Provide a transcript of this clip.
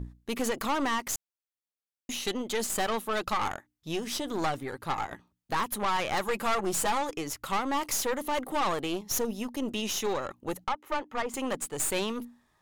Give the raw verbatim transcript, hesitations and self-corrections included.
Because at CarMax, you shouldn't just settle for a car. You should love your car. That's why every car we sell is CarMax certified quality, so you can be sure with upfront pricing that's the same